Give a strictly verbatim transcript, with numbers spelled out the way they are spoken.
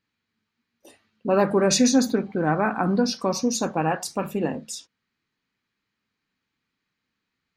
La decoració s'estructurava en dos cossos separats per filets.